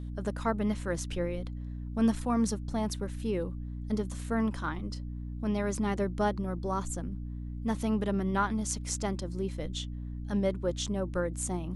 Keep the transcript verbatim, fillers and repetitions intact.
of the Carboniferous period, when the forms of plants were few, and of the fern kind, when there is neither bud nor blossom, nothing but a monotonous extent of leafage, amid which no bird sang.